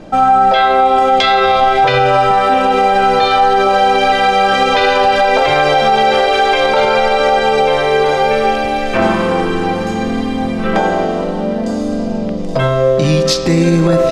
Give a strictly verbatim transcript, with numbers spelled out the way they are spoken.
Each day with